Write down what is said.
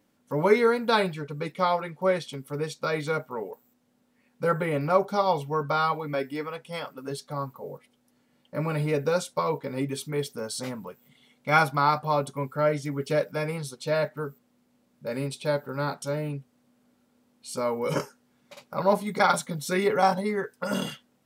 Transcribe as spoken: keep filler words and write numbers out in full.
For we are in danger to be called in question for this day's uproar, there being no cause whereby we may give an account to this concourse. And when he had thus spoken, he dismissed the assembly. Guys, my iPod's going crazy, which that, that ends the chapter. That ends chapter nineteen. So, uh, I don't know if you guys can see it right here.